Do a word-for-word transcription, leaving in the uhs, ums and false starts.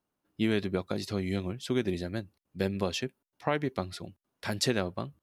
이외에도 몇 가지 더 유형을 소개해드리자면 멤버십, 프라이빗 방송, 단체 대화방,